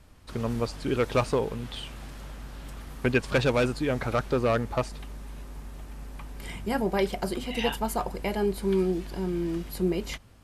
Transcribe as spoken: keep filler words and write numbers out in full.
genommen, was zu ihrer Klasse und könnte jetzt frecherweise zu ihrem Charakter sagen, passt. Ja, wobei ich, also ich hätte jetzt Wasser auch eher dann zum, ähm, zum Mage